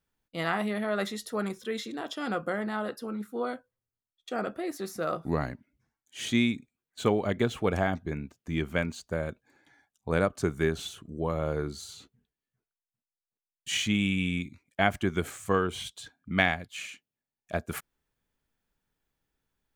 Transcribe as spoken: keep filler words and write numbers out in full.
And I hear her like she's twenty-three. She's not trying to burn out at twenty-four. She's trying to pace herself. Right. She, so I guess what happened, the events that led up to this was she, after the first match at the